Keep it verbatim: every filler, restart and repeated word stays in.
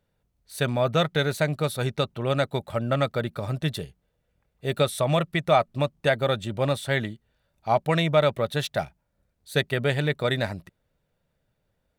ସେ ମଦର ଟେରେସାଙ୍କ ସହିତ ତୁଳନାକୁ ଖଣ୍ଡନ କରି କହନ୍ତି ଯେ ଏକ ସମର୍ପିତ ଆତ୍ମତ୍ୟାଗର ଜୀବନଶୈଳୀ ଆପଣେଇବାର ପ୍ରଚେଷ୍ଟା ସେ କେବେହେଲେ କରିନାହାନ୍ତି ।